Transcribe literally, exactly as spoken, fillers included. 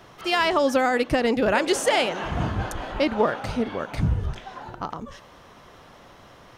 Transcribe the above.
The eye holes are already cut into it. I'm just saying. It'd work. It'd work. Um,